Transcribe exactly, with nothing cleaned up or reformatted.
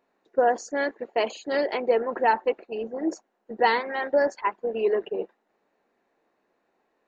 Personal, professional, and demographic reasons, the band members had to relocate.